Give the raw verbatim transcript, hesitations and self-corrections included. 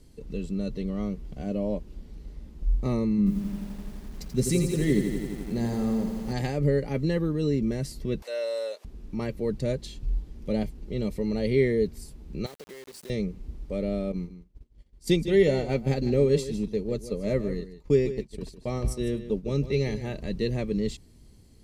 There's nothing wrong at all. Um, the Sync three. Now, I have heard, I've never really messed with the My four Touch, but I, you know, from what I hear, it's not the greatest thing. But um, Sync three, I, I've had no issues with it whatsoever. It's quick, it's responsive. The one thing I had, I did have an issue